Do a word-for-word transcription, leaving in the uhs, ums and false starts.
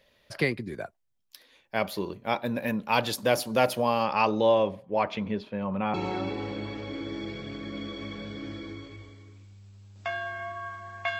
Kane can do that. Absolutely. I, and, and I just, that's, that's why I love watching his film. And I,